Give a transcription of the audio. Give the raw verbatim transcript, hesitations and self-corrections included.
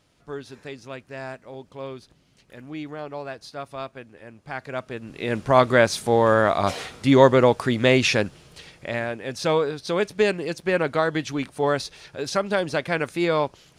and things like that, old clothes. And we round all that stuff up and, and pack it up in, in progress for uh, deorbital cremation. And and so so it's been it's been a garbage week for us. Uh, sometimes I kind of feel